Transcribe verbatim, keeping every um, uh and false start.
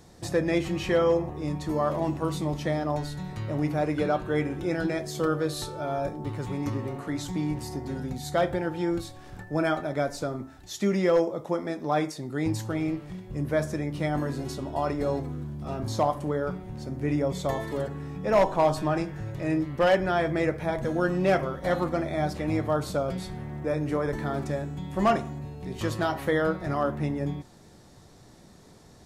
Homestead Nation show into our own personal channels, and we've had to get upgraded internet service uh, because we needed increased speeds to do these Skype interviews. Went out and I got some studio equipment, lights and green screen, invested in cameras and some audio um, software, some video software. It all costs money, and Brad and I have made a pact that we're never, ever going to ask any of our subs that enjoy the content for money. It's just not fair in our opinion.